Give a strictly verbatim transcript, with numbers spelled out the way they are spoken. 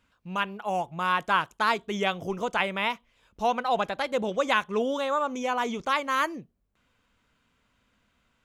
มันออกมาจากใต้เตียงคุณเข้าใจไหมพอมันออกมาจากใต้เตียงผมก็อยากรู้ไงว่ามันมีอะไรอยู่ใต้นั้น